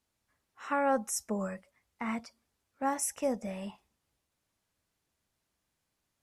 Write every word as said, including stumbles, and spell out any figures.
Haraldsborg at Roskilde.